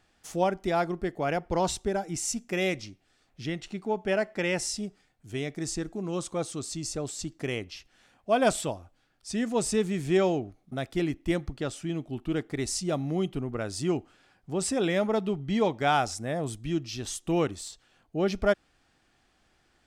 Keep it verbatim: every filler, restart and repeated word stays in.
Forte Agropecuária Próspera e Sicredi. Gente que coopera, cresce, venha crescer conosco, associe-se ao Sicredi. Olha só, se você viveu naquele tempo que a suinocultura crescia muito no Brasil, você lembra do biogás, né? Os biodigestores. Hoje, para